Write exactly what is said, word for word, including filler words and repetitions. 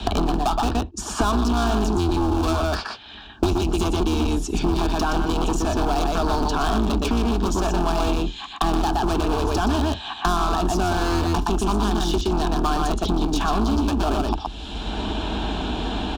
in the bucket. Sometimes when you work with executives who have done things a certain way for a long time, they've treated people a certain way, and that's the way they've always done it. Um, and so I think sometimes shifting that mindset can be challenging, but not